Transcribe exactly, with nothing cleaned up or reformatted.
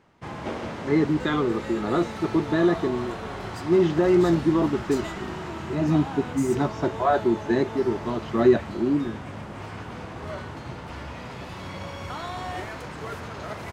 هي دي فعلا الرخيصه، بس خد بالك ان مش دايما دي برضه بتمشي، لازم تدي نفسك وقت وتذاكر وتقعد شويه حلوين.